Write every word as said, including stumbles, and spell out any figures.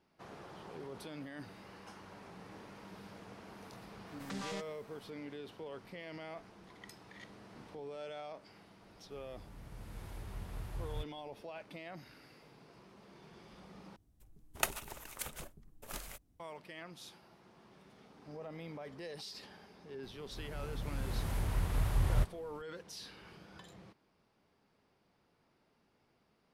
Show you what's in here. Here we go. First thing we do is pull our cam out. Pull that out. It's a early model flat cam. Model cams. And what I mean by disc is you'll see how this one is got four rivets.